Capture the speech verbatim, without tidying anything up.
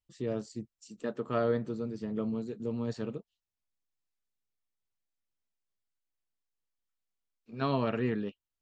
O sea, si, si te ha tocado eventos donde sean lomos de, lomo de cerdo. No, horrible.